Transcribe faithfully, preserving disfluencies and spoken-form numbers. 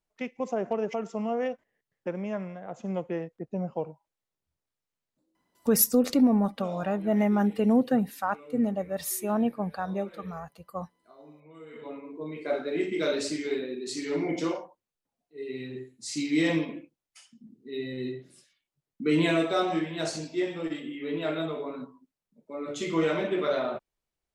qué cosas de jugar de falso nueve terminan haciendo che, che esté mejor? Quest'ultimo motore venne mantenuto infatti nelle versioni con cambio automatico. A un nueve con, con mi caratteristica le sirve, le sirve mucho. Eh, si bien eh, venía notando y venía sintiendo y, y venía hablando con, con los chicos, obviamente, para,